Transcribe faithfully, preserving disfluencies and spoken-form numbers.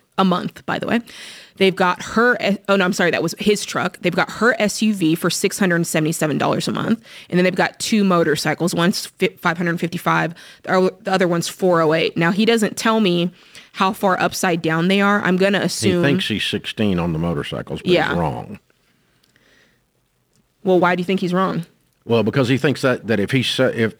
a month, by the way. They've got her, oh no, I'm sorry, that was his truck. They've got her S U V for six hundred seventy-seven dollars a month. And then they've got two motorcycles. One's five hundred fifty-five dollars, the other one's four oh eight dollars. Now, he doesn't tell me how far upside down they are. I'm going to assume... He thinks he's sixteen on the motorcycles, but yeah. he's wrong. Well, why do you think he's wrong? Well, because he thinks that, that if he if